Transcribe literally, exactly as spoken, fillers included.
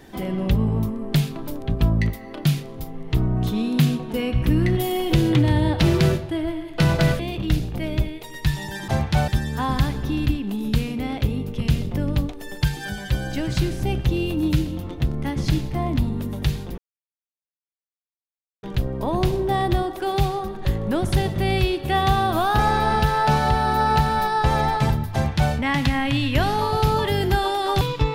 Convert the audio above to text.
でも聞いてくれるなんて言ってはっきり見えないけど助手席に確かに女の子乗せていたわ。長いよ